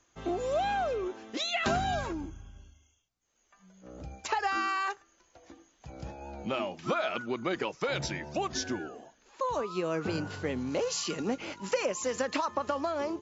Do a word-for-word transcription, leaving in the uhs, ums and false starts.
Woo! Yahoo! Ta-da! Now that would make a fancy footstool. For your information, this is a top-of-the-line